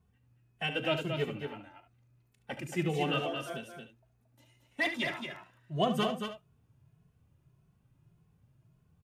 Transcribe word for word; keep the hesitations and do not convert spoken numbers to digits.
And the Ducks would give him that. I could see the one up on Smith. Heck yeah! One's up.